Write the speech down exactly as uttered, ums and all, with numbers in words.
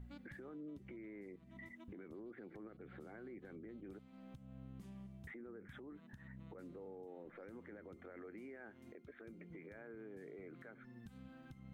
que, que me produce en forma personal, y también yo creo que del Sur, cuando sabemos que la Contraloría empezó a investigar el caso